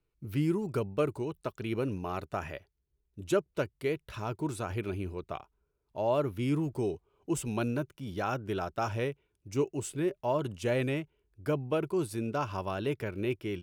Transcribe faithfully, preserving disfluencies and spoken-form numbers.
ویرو گبر کو تقریباً مارتا ہے جب تک کہ ٹھاکر ظاہر نہیں ہوتا اور ویرو کو اس منت کی یاد دلاتا ہے جو اس نے اور جئے نے گبر کو زندہ حوالے کرنے کے